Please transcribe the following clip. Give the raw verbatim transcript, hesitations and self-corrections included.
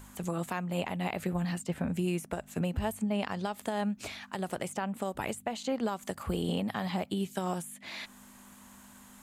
the royal family. I know everyone has different views, but for me personally, I love them. I love what they stand for, but I especially love the Queen and her ethos.